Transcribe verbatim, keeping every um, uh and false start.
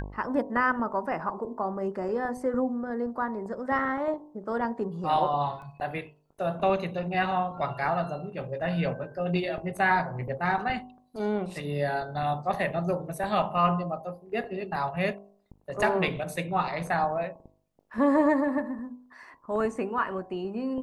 hãng Việt Nam mà có vẻ họ cũng có mấy cái ờ, serum ờ, liên quan đến dưỡng da ấy, thì tôi đang tìm Ờ, hiểu. tại vì tôi, tôi thì tôi nghe họ quảng cáo là giống như kiểu người ta hiểu cái cơ địa với da của người Việt Nam ấy, Ừ, thì à, nó có thể nó dùng nó sẽ hợp hơn, nhưng mà tôi không biết như thế nào hết. Thì chắc ừ. mình vẫn xính ngoại hay sao ấy. Thôi xính ngoại một tí chứ